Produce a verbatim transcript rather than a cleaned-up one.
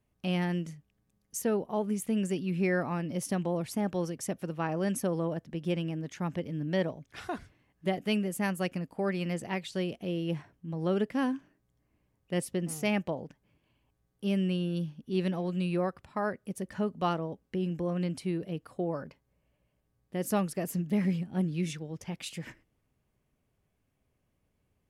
And so all these things that you hear on Istanbul are samples except for the violin solo at the beginning and the trumpet in the middle. That thing that sounds like an accordion is actually a melodica that's been mm. sampled. In the Even Old New York part, it's a Coke bottle being blown into a chord. That song's got some very unusual texture.